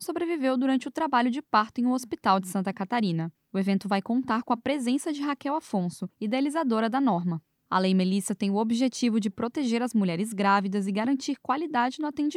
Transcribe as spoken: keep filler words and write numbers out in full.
sobreviveu durante o trabalho de parto em um hospital de Santa Catarina. O evento vai contar com a presença de Raquel Afonso, idealizadora da norma. A Lei Melissa tem o objetivo de proteger as mulheres grávidas e garantir qualidade no atendimento.